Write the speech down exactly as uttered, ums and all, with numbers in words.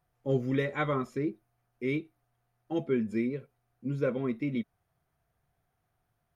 on voulait avancer et, on peut le dire, nous avons été les